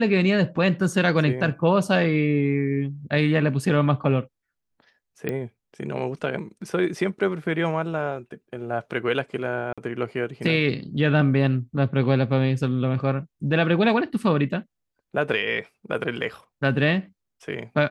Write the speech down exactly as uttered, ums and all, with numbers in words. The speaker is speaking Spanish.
lo que venía después, entonces era conectar Sí, cosas y ahí ya le pusieron más color. sí, sí, no me gusta. Soy, siempre he preferido más la- las precuelas que la trilogía original. Sí, yo también. Las precuelas para mí son lo mejor. De la precuela, ¿cuál es tu favorita? La tres, la tres lejos. ¿La tres? Sí.